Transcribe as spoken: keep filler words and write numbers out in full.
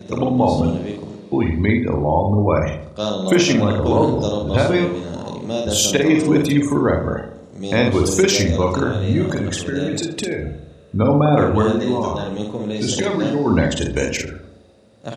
at the moment, we meet along the way. Fishing like a local, having stays with you forever. And with Fishing Booker, you can experience it too, no matter where you are. Discover your next adventure.